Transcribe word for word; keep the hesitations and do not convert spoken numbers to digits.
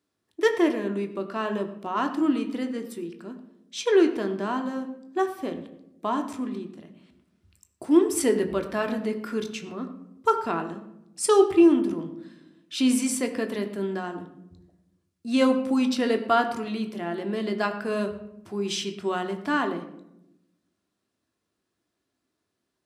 Dă tărălui pe cală patru litre de țuică și lui Tândală la fel, patru litre. Cum se depărtară de cârciumă, Păcală se opri în drum și zise către Tândală: Eu pui cele patru litre ale mele dacă pui și tu ale tale.